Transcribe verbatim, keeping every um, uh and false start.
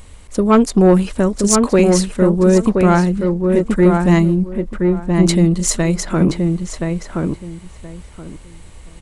So once more he felt his quest for a worthy bride had proved vain, and turned his face home.